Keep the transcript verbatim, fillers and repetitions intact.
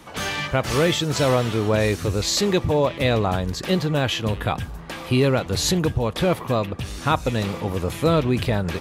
Preparations are underway for the Singapore Airlines International Cup, here at the Singapore Turf Club, happening over the third weekend